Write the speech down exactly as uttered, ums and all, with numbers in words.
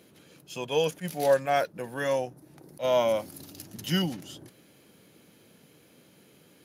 So those people are not the real uh, Jews.